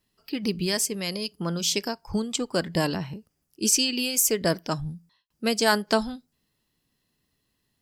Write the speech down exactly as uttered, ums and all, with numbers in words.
कि डिबिया से मैंने एक मनुष्य का खून जो कर डाला है, इसीलिए इससे डरता हूँ। मैं जानता हूँ